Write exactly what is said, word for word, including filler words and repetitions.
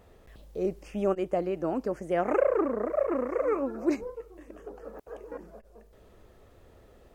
Et puis on est allé donc et on faisait